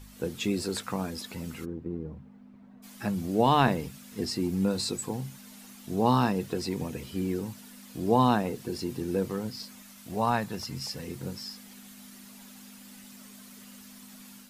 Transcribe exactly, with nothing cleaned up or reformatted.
that Jesus Christ came to reveal. And why is he merciful? Why does he want to heal? Why does he deliver us? Why does he save us?